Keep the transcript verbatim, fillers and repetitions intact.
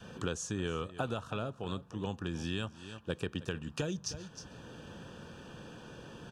Placé à Dakhla pour notre plus grand plaisir, la capitale du kite.